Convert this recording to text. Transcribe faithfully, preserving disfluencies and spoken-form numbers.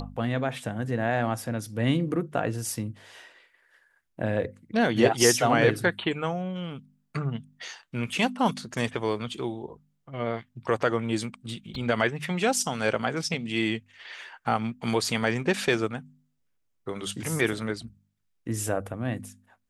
apanha bastante, né? Umas cenas bem brutais, assim, é, Não, e de é, e é de ação uma época mesmo. que não, não tinha tanto, que nem você falou, não tinha, o, a- o protagonismo, de- ainda mais em filme de ação, né? Era mais assim, de a, a mocinha mais indefesa, né? Foi um dos Ex- primeiros mesmo. Exatamente.